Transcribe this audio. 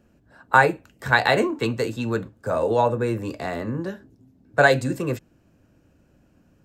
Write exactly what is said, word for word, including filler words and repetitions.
I, I didn't think that he would go all the way to the end, but I do think if